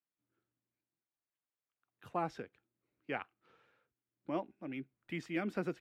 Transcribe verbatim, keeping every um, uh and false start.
Classic. Yeah. Well, I mean, T C M says it's